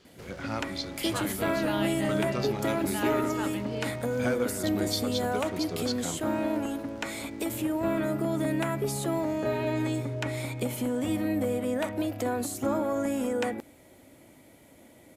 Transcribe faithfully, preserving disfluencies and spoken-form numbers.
It happens in China, but it doesn't happen in Europe. Heather has made such a difference to this campaign. If you wanna go, then I'll be so lonely. If you're leaving, baby, let me down slowly. Let